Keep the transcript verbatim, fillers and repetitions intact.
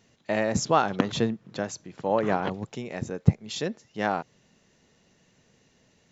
as what I mentioned just before ya I'm working as a technician ya